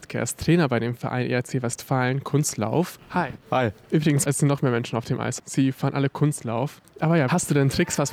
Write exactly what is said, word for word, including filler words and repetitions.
Trainer bei dem Verein E R C Westfalen Kunstlauf. Hi. Hi. Übrigens, es sind noch mehr Menschen auf dem Eis. Sie fahren alle Kunstlauf. Aber ja, hast du denn Tricks, was